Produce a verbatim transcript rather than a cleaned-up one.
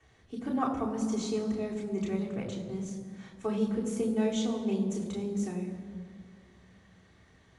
He could not promise to shield her from the dreaded wretchedness, for he could see no sure means of doing so.